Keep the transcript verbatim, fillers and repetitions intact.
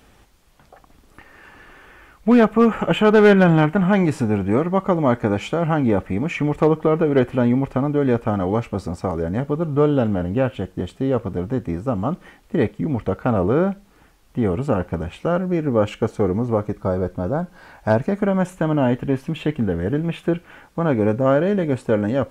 Bu yapı aşağıda verilenlerden hangisidir diyor. Bakalım arkadaşlar hangi yapıymış? Yumurtalıklarda üretilen yumurtanın döl yatağına ulaşmasını sağlayan yapıdır. Döllenmenin gerçekleştiği yapıdır dediği zaman direkt yumurta kanalı diyoruz arkadaşlar. Bir başka sorumuz vakit kaybetmeden. Erkek üreme sistemine ait resim şekilde verilmiştir. Buna göre daireyle gösterilen yapı